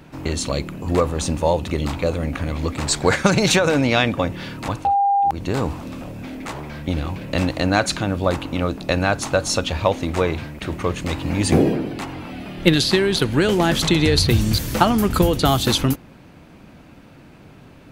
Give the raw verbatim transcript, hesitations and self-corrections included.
is like whoever's involved getting together and kind of looking squarely each other in the eye and going, what the f do we do? You know, and, and that's kind of like, you know, and that's, that's such a healthy way to approach making music. In a series of real-life studio scenes, Alan records artists from